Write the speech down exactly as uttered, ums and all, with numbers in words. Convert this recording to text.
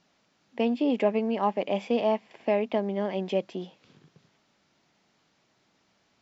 Benji is dropping me off at S A F Ferry Terminal and Jetty